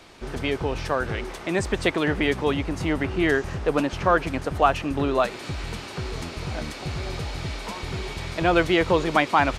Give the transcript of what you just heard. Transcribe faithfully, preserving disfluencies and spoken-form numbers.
The vehicle is charging. In this particular vehicle, you can see over here that when it's charging, it's a flashing blue light. In other vehicles, you might find a